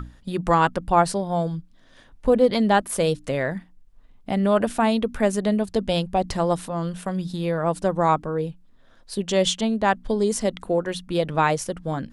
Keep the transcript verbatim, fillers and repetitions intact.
You brought the parcel home, put it in that safe there, and notifying the president of the bank by telephone from here of the robbery, suggesting that police headquarters be advised at once.